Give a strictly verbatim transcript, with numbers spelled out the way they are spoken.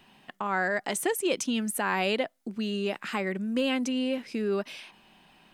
Our associate team side, we hired Mandy, who